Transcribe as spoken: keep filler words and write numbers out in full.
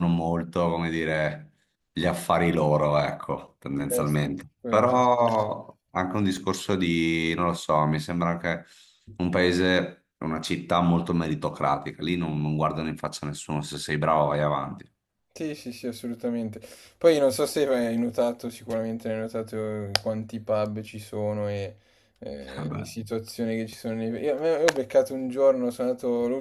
molto, come dire, gli affari loro, ecco, Questo, tendenzialmente. questo. Però anche un discorso di, non lo so, mi sembra anche un paese, una città molto meritocratica. Lì non, non guardano in faccia a nessuno, se sei bravo vai avanti. Sì, sì, sì, assolutamente. Poi non so se hai notato, sicuramente hai notato quanti pub ci sono e eh, le Vabbè. situazioni che ci sono nei... Io, io ho beccato un giorno, sono andato